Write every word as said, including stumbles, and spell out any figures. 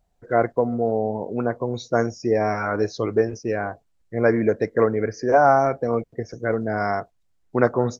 Sacar como una constancia de solvencia en la biblioteca de la universidad, tengo que sacar una, una constancia